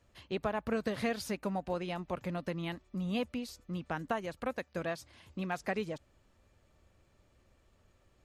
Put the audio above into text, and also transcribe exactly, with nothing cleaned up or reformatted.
y para protegerse como podían porque no tenían ni EPIs, ni pantallas protectoras, ni mascarillas.